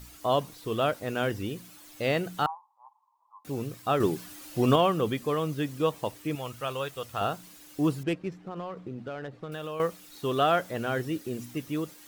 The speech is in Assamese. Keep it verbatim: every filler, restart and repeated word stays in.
অৱ ছ'লাৰ এনাৰ্জি এন আই নতুন আৰু পুনৰ নৱীকৰণযোগ্য শক্তি মন্ত্ৰালয় তথা উজবেকিস্তানৰ ইণ্টাৰনেশ্যনেলৰ ছ'লাৰ এনাৰ্জি ইনষ্টিটিউট